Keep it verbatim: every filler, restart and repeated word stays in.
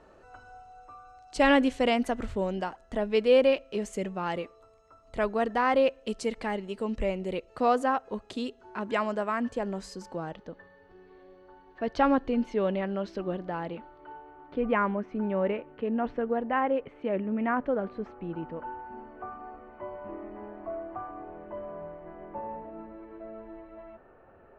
C'è una differenza profonda tra vedere e osservare, tra guardare e cercare di comprendere cosa o chi abbiamo davanti al nostro sguardo. Facciamo attenzione al nostro guardare. Chiediamo, Signore, che il nostro guardare sia illuminato dal suo Spirito.